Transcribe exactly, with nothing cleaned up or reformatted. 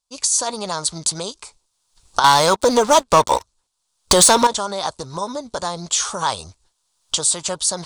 Exciting announcement to make. I opened a Redbubble. There's not much on it at the moment, but I'm trying to search up some